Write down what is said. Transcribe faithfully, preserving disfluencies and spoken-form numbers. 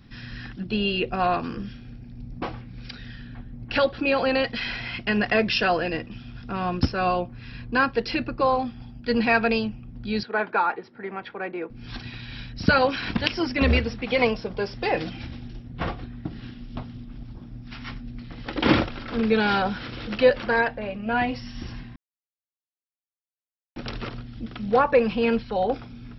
the um, kelp meal in it and the eggshell in it. Um, so not the typical, didn't have any, use what I've got is pretty much what I do. So this is going to be the beginnings of this bin. I'm going to get that a nice whopping handful